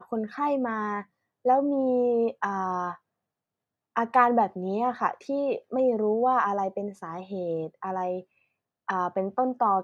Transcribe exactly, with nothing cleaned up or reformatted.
คนไข้มาแล้วมีอ่าอาการแบบนี้อะค่ะที่ไม่รู้ว่าอะไรเป็นสาเหตุอะไรอ่าเป็นต้นตอ